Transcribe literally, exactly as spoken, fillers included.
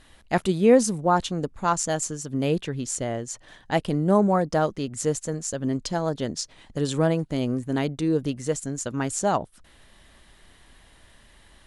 After years of watching the processes of nature, he says, I can no more doubt the existence of an intelligence that is running things than I do of the existence of myself.